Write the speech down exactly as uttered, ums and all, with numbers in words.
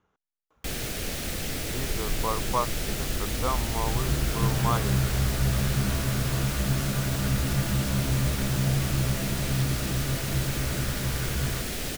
Видео с Барбаскина, когда малыш был маленький.